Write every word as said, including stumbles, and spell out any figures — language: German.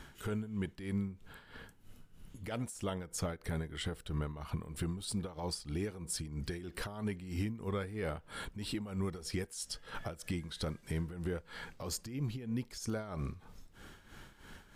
können mit denen ganz lange Zeit keine Geschäfte mehr machen und wir müssen daraus Lehren ziehen. Dale Carnegie hin oder her. Nicht immer nur das Jetzt als Gegenstand nehmen. Wenn wir aus dem hier nichts lernen,